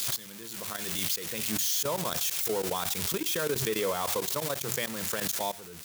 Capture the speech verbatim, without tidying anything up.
This is Behind the Deep State. Thank you so much for watching. Please share this video out, folks. Don't let your family and friends fall for the